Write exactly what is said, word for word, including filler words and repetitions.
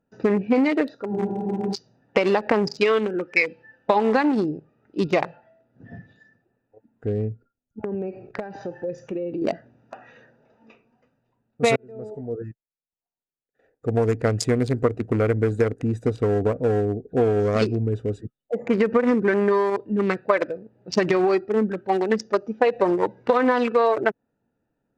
El género es como de la canción o lo que pongan y, y ya. Ok. No me caso, pues creería. O sea, es más Pero como de, como de canciones en particular en vez de artistas o, ba- o, o sí, álbumes o así. es que yo, por ejemplo, no, no me acuerdo. O sea, yo voy, por ejemplo, pongo en Spotify, pongo, pon algo, no